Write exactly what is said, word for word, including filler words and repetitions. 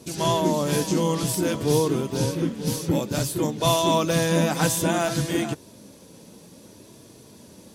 ماه جون سپرده با دست دنبال حسن میگه